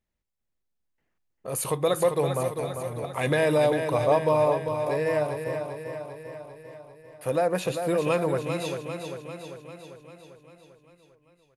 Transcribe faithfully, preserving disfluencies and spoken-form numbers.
بس خد بالك برضه هم عماله وكهرباء وبتاع ف... فلا يا باشا اشتري اونلاين وما تجيش.